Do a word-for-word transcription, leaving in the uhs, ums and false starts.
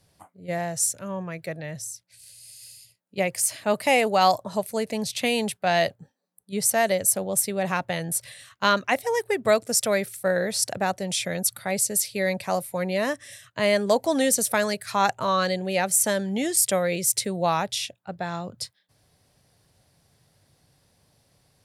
Yes. Oh my goodness. Yikes. Okay, well, hopefully things change, but you said it, so we'll see what happens. Um, I feel like we broke the story first about the insurance crisis here in California, and local news has finally caught on, and we have some news stories to watch about